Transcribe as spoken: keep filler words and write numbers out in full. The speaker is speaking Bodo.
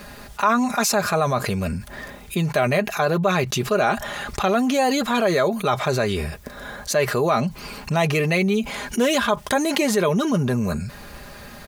आं आसा खालामाखैमोन इन्टारनेट आरो बाहायथिफोरा फालांगियारि भारायाव लाफाजायो, जायखौ आं नागिरनायनि नै हाप्तानि गेजेरावनो मोनदोंमोन।